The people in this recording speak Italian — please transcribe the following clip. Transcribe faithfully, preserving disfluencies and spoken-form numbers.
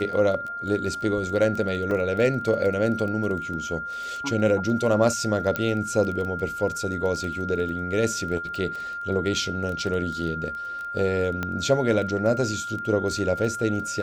Ora le, le spiego sicuramente meglio. Allora, l'evento è un evento a numero chiuso, cioè noi raggiunto una massima capienza dobbiamo per forza di cose chiudere gli ingressi perché la location ce lo richiede. Eh, diciamo che la giornata si struttura così: la festa inizia